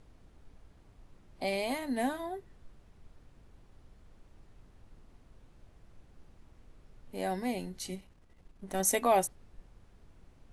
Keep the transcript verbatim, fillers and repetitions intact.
É, não, realmente. Então você gosta.